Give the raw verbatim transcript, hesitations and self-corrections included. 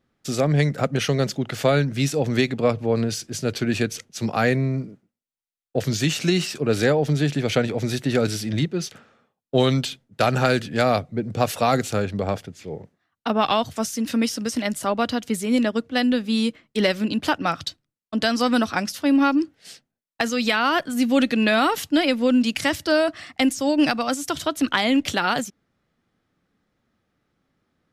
zusammenhängt, hat mir schon ganz gut gefallen. Wie es auf den Weg gebracht worden ist, ist natürlich jetzt zum einen offensichtlich oder sehr offensichtlich, wahrscheinlich offensichtlicher, als es ihnen lieb ist. Und dann halt, ja, mit ein paar Fragezeichen behaftet so. Aber auch, was ihn für mich so ein bisschen entzaubert hat, wir sehen in der Rückblende, wie Eleven ihn platt macht. Und dann sollen wir noch Angst vor ihm haben? Also ja, sie wurde genervt, ne? Ihr wurden die Kräfte entzogen, aber es ist doch trotzdem allen klar, sie